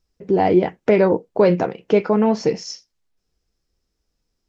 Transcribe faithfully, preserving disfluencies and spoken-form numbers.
playa, pero cuéntame, ¿qué conoces?